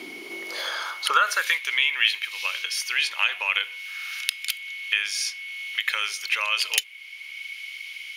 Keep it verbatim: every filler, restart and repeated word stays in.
So that's, I think, the main reason people buy this. The reason I bought it is because the jaws open.